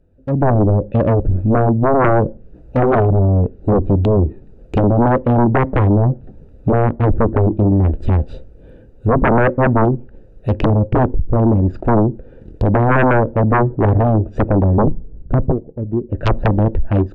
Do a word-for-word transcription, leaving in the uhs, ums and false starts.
odonjo e ot ma ji ne olero weche din, kendo ne en jakanyo mar African Inland Church. Ruto ne odhi e Kingatat Primary School to bang'e ne odhi Warren Secondary kapok odhi e Kapsabet High School.